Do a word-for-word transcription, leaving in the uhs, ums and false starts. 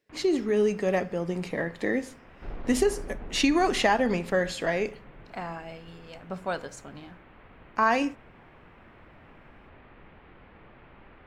She's really good at building characters. This is, she wrote Shatter Me first, right? Uh, yeah, before this one, yeah. I